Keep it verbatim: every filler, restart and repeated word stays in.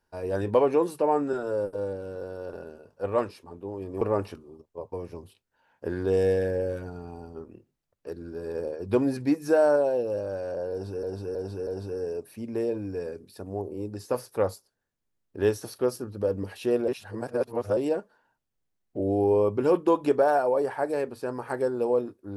يعني بابا جونز طبعا، آه، الرانش ما عندهم، يعني هو الرانش ال- بابا جونز. ال ال- الدومينيز بيتزا، آه، في اللي هي اللي بيسموه ايه، الستاف كراست، اللي هي الستاف كراست اللي بتبقى المحشيه العيش الحمام، وبالهوت دوج بقى او اي حاجه، هي بس اهم حاجه اللي هو